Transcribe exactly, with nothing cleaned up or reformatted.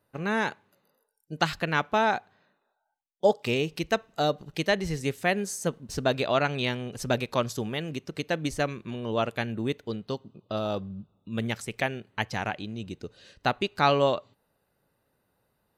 Karena entah kenapa oke okay, kita uh, kita di sisi fans se- sebagai orang yang sebagai konsumen gitu kita bisa mengeluarkan duit untuk uh, menyaksikan acara ini gitu. Tapi kalau